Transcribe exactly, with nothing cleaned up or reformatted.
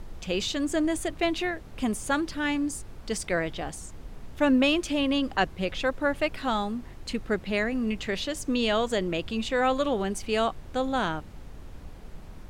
Temptations in this adventure can sometimes discourage us. From maintaining a picture-perfect home to preparing nutritious meals and making sure our little ones feel the love.